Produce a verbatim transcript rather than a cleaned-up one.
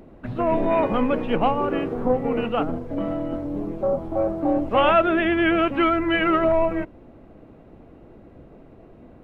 So warm, but your heart is cold as ice. I believe you're doing me wrong.